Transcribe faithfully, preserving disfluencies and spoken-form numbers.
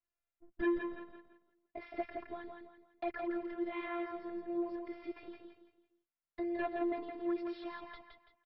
One echoing through the houses and walls of the city. Another many voiced shout.